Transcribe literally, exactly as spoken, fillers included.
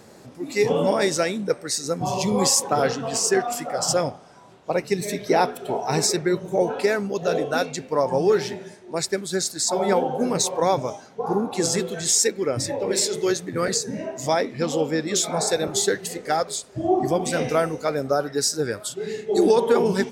Porque nós ainda precisamos de um estágio de certificação para que ele fique apto a receber qualquer modalidade de prova. Hoje, nós temos restrição em algumas provas por um quesito de segurança. Então, esses dois milhões vai resolver isso, nós seremos certificados e vamos entrar no calendário desses eventos. E o outro é um